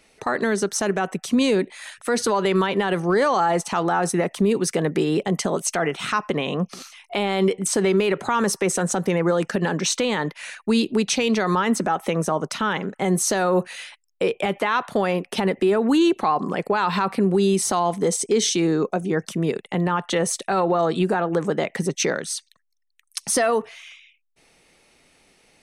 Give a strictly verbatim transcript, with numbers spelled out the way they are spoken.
partner is upset about the commute, first of all, they might not have realized how lousy that commute was going to be until it started happening. And so they made a promise based on something they really couldn't understand. We we change our minds about things all the time. And so at that point, can it be a we problem? Like, wow, how can we solve this issue of your commute? And not just, oh, well, you got to live with it because it's yours. So